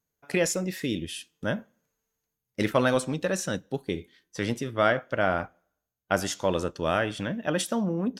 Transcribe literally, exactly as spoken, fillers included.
criação de filhos, né? Ele fala um negócio muito interessante, porque se a gente vai para as escolas atuais, né, elas estão muito